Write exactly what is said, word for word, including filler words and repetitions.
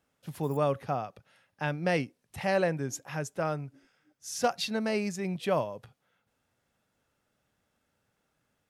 before the World Cup. And, mate, Tailenders has done such an amazing job